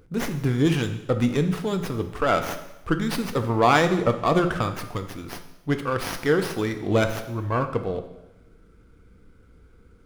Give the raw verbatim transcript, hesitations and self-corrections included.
This division of the influence of the press produces a variety of other consequences which are scarcely less remarkable.